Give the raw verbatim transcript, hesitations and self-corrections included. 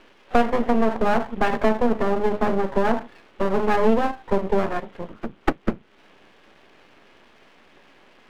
parte izandakoak, barkatu eta ondo izandakoak, egon badira kontuan hartu.